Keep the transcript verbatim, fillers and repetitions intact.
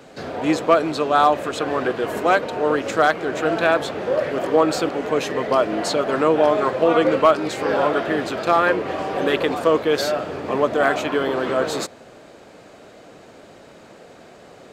These buttons allow for someone to deflect or retract their trim tabs with one simple push of a button. So they're no longer holding the buttons for longer periods of time, and they can focus on what they're actually doing in regards to